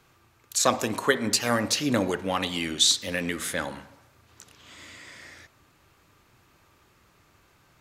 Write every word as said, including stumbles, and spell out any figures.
Something Quentin Tarantino would want to use in a new film.